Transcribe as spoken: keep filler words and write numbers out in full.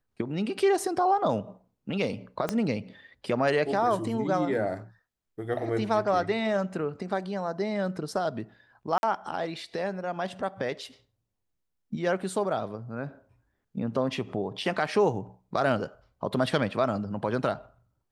Eu, ninguém queria sentar lá, não. Ninguém, quase ninguém. Que a maioria que, Pô, mas ah, tem lugar lá. chovia. Ficar com É, tem medo de vaga lá quê? dentro, tem vaguinha lá dentro, sabe? Lá a área externa era mais pra pet e era o que sobrava, né? Então, tipo, tinha cachorro? Varanda. Automaticamente, varanda, não pode entrar.